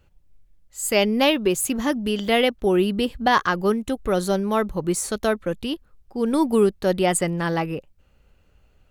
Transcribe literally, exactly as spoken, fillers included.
চেন্নাইৰ বেছিভাগ বিল্ডাৰে পৰিৱেশ বা আগন্তুক প্ৰজন্মৰ ভৱিষ্যতৰ প্ৰতি কোনো গুৰুত্ব দিয়া যেন নালাগে।